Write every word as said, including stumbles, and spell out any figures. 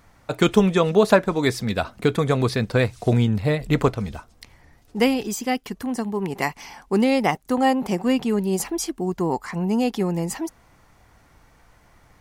교통정보 살펴보겠습니다. 교통정보센터의 공인혜 리포터입니다. 네, 이 시각 교통정보입니다. 오늘 낮 동안 대구의 기온이 삼십오 도, 강릉의 기온은 삼십